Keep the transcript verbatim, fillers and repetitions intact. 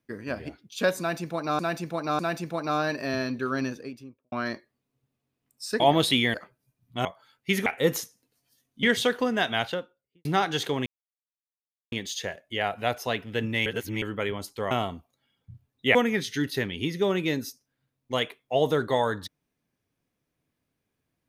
Yeah, yeah. He, Chet's nineteen point nine, nineteen point nine, nineteen point nine, and Duren is eighteen point six. Almost a year. Yeah. Oh, he's got it's you're circling that matchup. He's not just going against Chet. Yeah, that's like the name that everybody wants to throw. Um, yeah, going against Drew Timme. He's going against like all their guards.